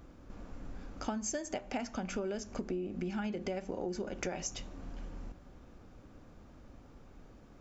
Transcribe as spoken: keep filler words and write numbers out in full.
Concerns that pest controllers could be behind the deaths were also addressed.